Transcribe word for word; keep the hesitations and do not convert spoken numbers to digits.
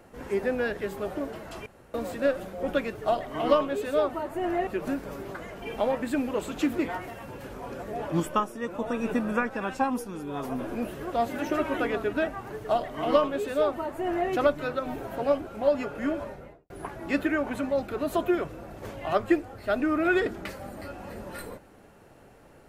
Edirne esnafı size ota git. Adam mesela getirdi. Ama bizim burası çiftlik. Mustasile kota getirdi derken açar mısınız biraz bunu? Mustasile şöyle kota getirdi. Adam mesela Çanakkale'den falan mal yapıyor. Getiriyor bizim Balkır'da satıyor. Halbuki kendi ürünü değil.